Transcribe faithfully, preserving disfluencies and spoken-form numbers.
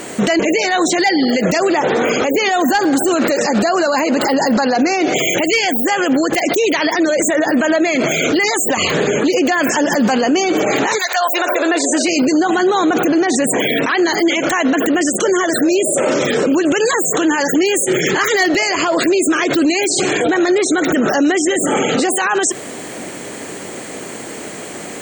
ده هذه لو شلل الدولة، هذه لو ضرب صورة الدولة وهيبة البرلمان، هذه ضرب وتأكيد على أن رئيس البرلمان لا يصلح لإدارة البرلمان. احنا تو في مكتب المجلس الجديد نورمالمون مكتب المجلس عندنا انعقاد مكتب المجلس كل نهار الخميس بالنص كل نهار الخميس. احنا البارحة وخميس ما عيطولناش، ما عملناش مكتب مجلس جا ساعة